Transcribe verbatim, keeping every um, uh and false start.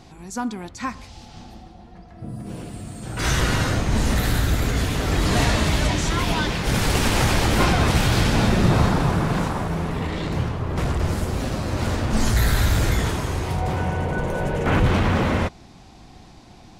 is under attack.